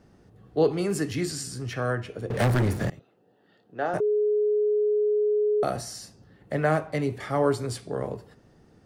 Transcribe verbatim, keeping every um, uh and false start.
Well, it means that Jesus is in charge of everything, not us and not any powers in this world.